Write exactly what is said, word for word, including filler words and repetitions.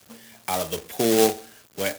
out of the pool where